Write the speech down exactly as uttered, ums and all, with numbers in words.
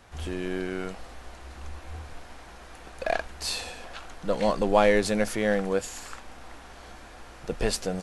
do that. Don't want the wires interfering with the pistons.